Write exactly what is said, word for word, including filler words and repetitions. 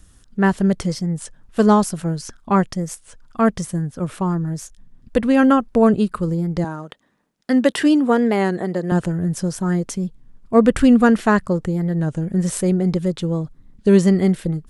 mathematicians, philosophers, artists, artisans, or farmers, but we are not born equally endowed. And between one man and another in society, or between one faculty and another in the same individual, there is an infinite